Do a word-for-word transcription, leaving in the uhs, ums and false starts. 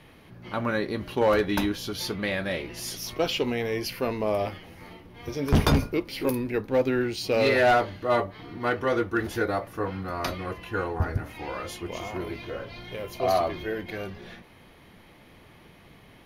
I'm going to employ the use of some mayonnaise. Special mayonnaise from, uh, isn't this from, oops, from your brother's? Uh, yeah, uh, my brother brings it up from uh, North Carolina for us, which wow. is really good. Yeah, it's supposed um, to be very good.